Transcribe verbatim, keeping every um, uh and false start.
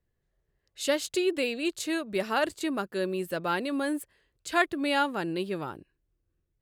ششٹھی دیوی چھِ بِہار چہِ مقٲمی زبانہِ منٛز چھٹھ میا وننہٕ یِوان۔